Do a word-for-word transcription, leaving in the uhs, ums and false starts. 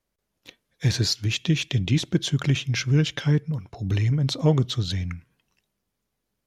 Es ist wichtig, den diesbezüglichen Schwierigkeiten und Problemen ins Auge zu sehen.